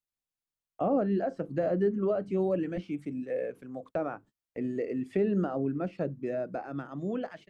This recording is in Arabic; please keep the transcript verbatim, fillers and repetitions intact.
اه للاسف ده ده دلوقتي هو اللي ماشي في ال- في المجتمع. ال- الفيلم او المشهد بقى بقى معمول عشان